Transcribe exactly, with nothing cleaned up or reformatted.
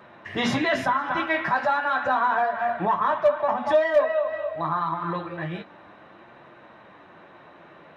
इसलिए शांति के खजाना जहां है वहां तो पहुंचो, वहां हम लोग नहीं।